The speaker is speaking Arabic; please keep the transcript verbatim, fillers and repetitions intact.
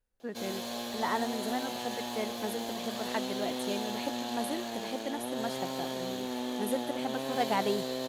تالت. لأ أنا من زمان وأنا باحب التالت، ما زلت باحبه لحد دلوقتي يعني، وباحب ما زلت باحب نفس المشهد ده، يعني ما زلت باحب أتفرّج عليه.